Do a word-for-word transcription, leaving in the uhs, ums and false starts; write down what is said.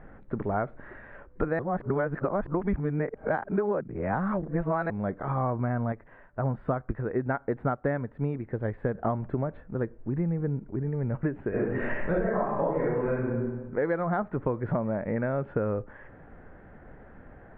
stupid laughs. But then watch the guys go, don't be from that. Yeah, guess what? I'm like, oh man, like that one sucked because it's not it's not them, it's me because I said um too much. They're like, we didn't even we didn't even notice it. Like, oh, okay, well then maybe I don't have to focus on that, you know. So